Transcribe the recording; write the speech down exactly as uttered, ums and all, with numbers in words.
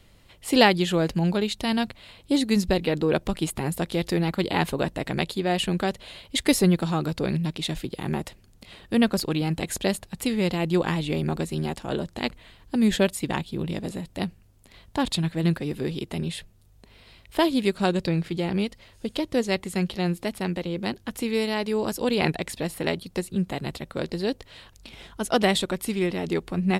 Szilágyi Zsolt mongolistának és Günzberger Dóra pakisztán szakértőnek, hogy elfogadták a meghívásunkat, és köszönjük a hallgatóinknak is a figyelmet. Önök az Orient Express-t, a Civil Rádió ázsiai magazinját hallották, a műsort Szivák Júlia vezette. Tartsanak velünk a jövő héten is. Felhívjuk hallgatóink figyelmét, hogy kétezer-tizenkilenc. decemberében a Civil Rádió az Orient Express-szel együtt az internetre költözött. Az adások a civilradio pont net